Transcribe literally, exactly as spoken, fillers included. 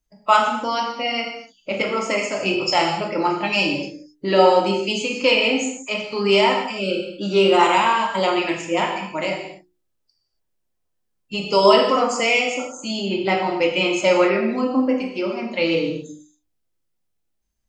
pasan todo este, este proceso, y, o sea, es lo que muestran ellos, lo difícil que es estudiar eh, y llegar a, a la universidad en Corea. Y todo el proceso, sí, la competencia, se vuelven muy competitivos entre ellos.